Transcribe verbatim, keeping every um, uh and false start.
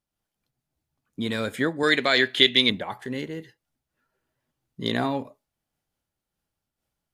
You know, if you're worried about your kid being indoctrinated, you know,